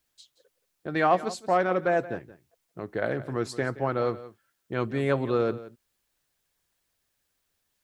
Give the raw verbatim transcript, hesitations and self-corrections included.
And the office is probably not a bad thing. Okay. From a standpoint of, you know, being able to